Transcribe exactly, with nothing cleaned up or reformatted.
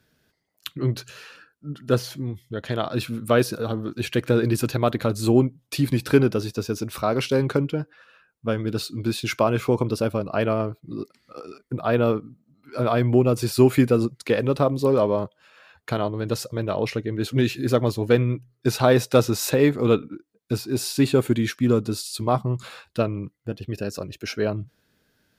Und das, ja, keine Ahnung, ich weiß, ich stecke da in dieser Thematik halt so tief nicht drin, dass ich das jetzt in Frage stellen könnte, weil mir das ein bisschen spanisch vorkommt, dass einfach in einer, in einer, in einem Monat sich so viel da geändert haben soll, aber keine Ahnung, wenn das am Ende ausschlaggebend ist. Und ich, ich sag mal so, wenn es heißt, dass es safe oder es ist sicher für die Spieler, das zu machen, dann werde ich mich da jetzt auch nicht beschweren.